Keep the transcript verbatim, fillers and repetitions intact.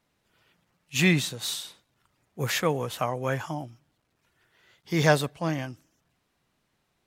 Jesus will show us our way home. He has a plan.